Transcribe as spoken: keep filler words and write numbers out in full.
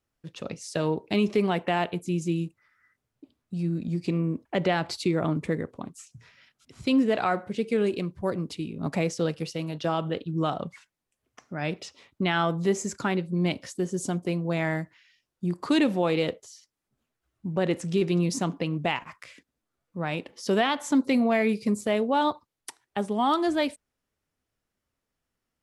of choice. So anything like that, it's easy. You, you can adapt to your own trigger points. Things that are particularly important to you. Okay. So like you're saying, a job that you love, right? Now, this is kind of mixed. This is something where you could avoid it, but it's giving you something back, right? So that's something where you can say, well, as long as I